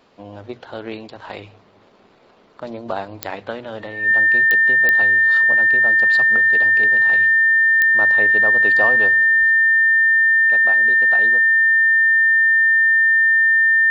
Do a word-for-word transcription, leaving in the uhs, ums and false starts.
viết thơ riêng cho thầy. Có những bạn chạy tới nơi đây đăng ký trực tiếp với thầy, không có đăng ký ban chăm sóc được thì đăng ký với thầy. Mà thầy thì đâu có từ chối được. Các bạn biết cái tẩy của